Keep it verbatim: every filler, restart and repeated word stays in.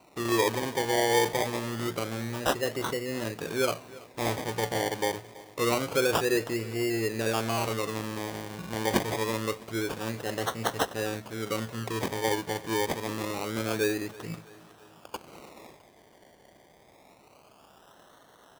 Abbiamo parlato di vita, non si capisce di niente. Io non so parlare. Però anche le serie tv della Marvel non lo sto facendo più. Anche abbastanza differenti, anche in questo caso proprio saranno almeno dei vittimi.